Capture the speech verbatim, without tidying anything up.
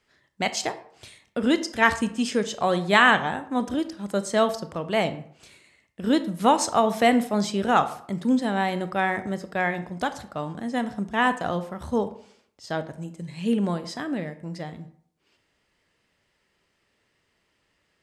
matchte. Ruud draagt die t-shirts al jaren, want Ruud had hetzelfde probleem. Ruud was al fan van Giraffe en toen zijn wij in elkaar, met elkaar in contact gekomen en zijn we gaan praten over, goh, zou dat niet een hele mooie samenwerking zijn?